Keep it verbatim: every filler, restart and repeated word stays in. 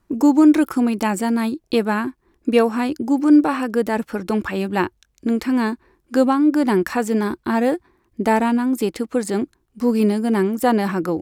गुबुन रोखोमै दाजानाय एबा बेवहाय गुबुन बाहागोदारफोर दंफायोब्ला, नोंथाङा गोबां गोनां खाजोना आरो दारानां जेथोफोरजों भुगिनो गोनां जानो हागौ।